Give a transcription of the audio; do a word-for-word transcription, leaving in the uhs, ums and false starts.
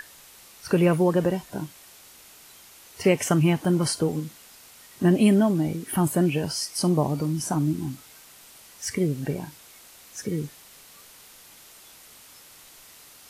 Skulle jag våga berätta? Tveksamheten var stor, men inom mig fanns en röst som bad om sanningen. Skriv, Bea. Skriv.